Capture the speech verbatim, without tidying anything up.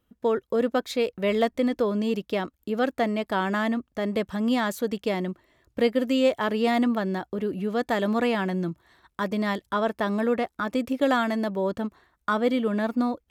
പ്പോൾ ഒരുപക്ഷെ വെള്ളത്തിനു തോന്നിയിരിക്കാം ഇവർ തന്നെ കാണാനും തന്റെ ഭംഗി ആസ്വദിക്കാനും പ്രകൃതിയെ അറിയാനും വന്ന ഒരു യുവതലമുറയാണെന്നും അതിനാൽ അവർ തങ്ങളുടെ അതിഥികളാണെന്ന ബോധം അവരിലുണർന്നോ